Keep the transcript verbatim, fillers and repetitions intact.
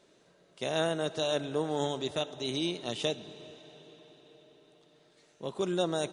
كان تألمه بفقده أشد، وكلما